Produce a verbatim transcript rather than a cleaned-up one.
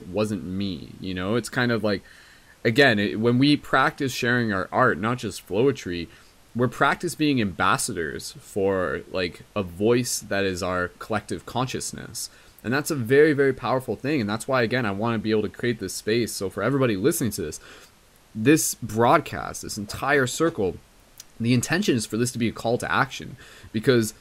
wasn't me, you know? It's kind of like, again, it, when we practice sharing our art, not just Flowetry, we're practice being ambassadors for like a voice that is our collective consciousness. And that's a very, very powerful thing. And that's why, again, I want to be able to create this space. So for everybody listening to this, this broadcast, this entire circle, the intention is for this to be a call to action, because